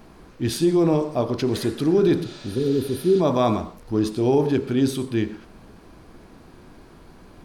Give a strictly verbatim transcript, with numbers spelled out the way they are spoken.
I sigurno, ako ćemo se truditi zajedno sa svima vama koji ste ovdje prisutni,